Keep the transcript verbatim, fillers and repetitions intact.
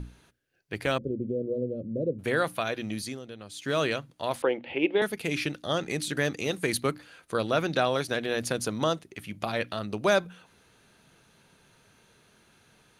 The company began rolling out Meta Verified in New Zealand and Australia, offering paid verification on Instagram and Facebook for eleven dollars and ninety-nine cents a month if you buy it on the web.